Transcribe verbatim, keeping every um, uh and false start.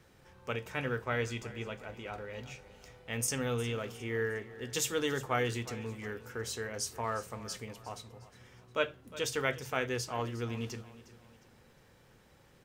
but it kind of requires you to be like at the outer edge. And similarly, like here, it just really requires you to move your cursor as far from the screen as possible. But just to rectify this, all you really need to